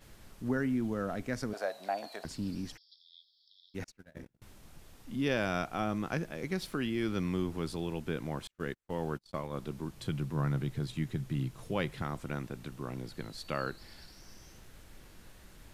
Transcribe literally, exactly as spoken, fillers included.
where you were. I guess it was at nine fifteen Eastern yesterday. Yeah, um, I, I guess for you the move was a little bit more straightforward, Salah to, to De Bruyne, because you could be quite confident that De Bruyne is going to start.